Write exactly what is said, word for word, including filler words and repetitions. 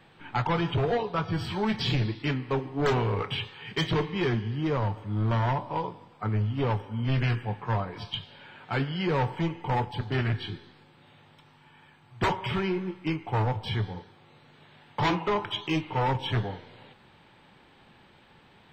according to all that is written in the word. It will be a year of love and a year of living for Christ. A year of incorruptibility. Doctrine incorruptible. Conduct incorruptible.